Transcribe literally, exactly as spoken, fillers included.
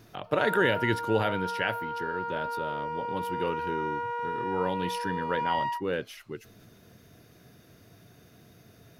Uh, but I agree. I think it's cool having this chat feature that uh, once we go to, we're only streaming right now on Twitch, which